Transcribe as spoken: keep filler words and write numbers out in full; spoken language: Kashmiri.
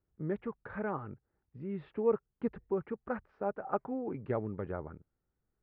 مےٚ چھُ کھران زِ یہِ سٹور کِتھ پٲٹھۍ چھُ پرٛٮ۪تھ ساتہٕ اکُے گٮ۪وُن بجاوان۔